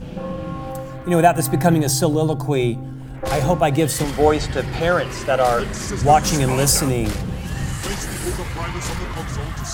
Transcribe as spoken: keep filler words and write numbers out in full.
You know, without this becoming a soliloquy, I hope I give some voice to parents that are watching and listening.